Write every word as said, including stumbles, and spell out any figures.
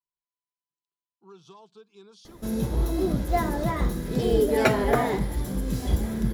resulted in a super.